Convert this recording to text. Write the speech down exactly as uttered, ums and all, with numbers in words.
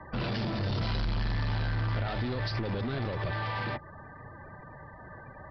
Radio Slobodna Evropa.